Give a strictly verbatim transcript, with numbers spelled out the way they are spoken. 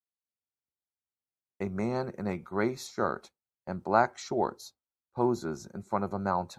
A man in a gray shirt and black shorts poses in front of a mountain.